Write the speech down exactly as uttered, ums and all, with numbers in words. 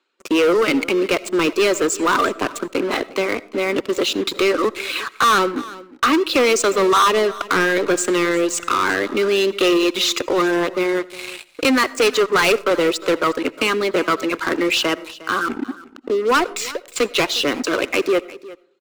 you and, and get some ideas as well, if that's something that they're they're in a position to do. Um, I'm curious, as a lot of our listeners are newly engaged, or they're in that stage of life where there's, they're building a family, they're building a partnership, um, what suggestions or like ideas